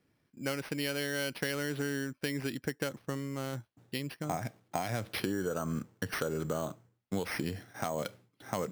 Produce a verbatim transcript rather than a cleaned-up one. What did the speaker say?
notice any other uh, trailers or things that you picked up from uh, Gamescom? I I have two that I'm excited about. We'll see how it how it